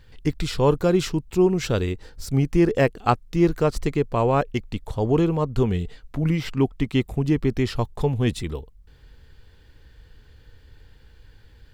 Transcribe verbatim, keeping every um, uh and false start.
একটি সরকারি সূত্র অনুসারে, স্মিথের এক আত্মীয়ের কাছ থেকে পাওয়া একটি খবরের মাধ্যমে পুলিশ লোকটিকে খুঁজে পেতে সক্ষম হয়েছিল।